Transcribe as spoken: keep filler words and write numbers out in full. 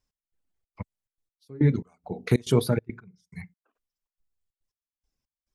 そういうのがこう継承されていくんですね。